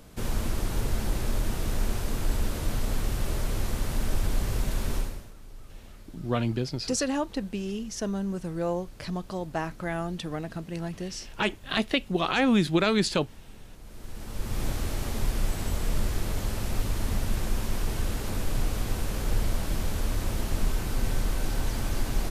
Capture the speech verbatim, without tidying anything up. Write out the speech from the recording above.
Running businesses. Does it help to be someone with a real chemical background to run a company like this? I, I think, well, I always, what I always tell